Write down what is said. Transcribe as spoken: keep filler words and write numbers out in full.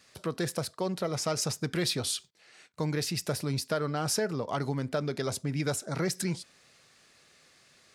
protestas contra las alzas de precios. Congresistas lo instaron a hacerlo, argumentando que las medidas restringidas